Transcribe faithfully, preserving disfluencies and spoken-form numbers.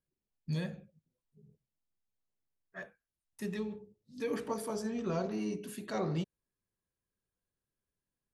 né? É, entendeu? Deus pode fazer milagre e tu ficar limpo.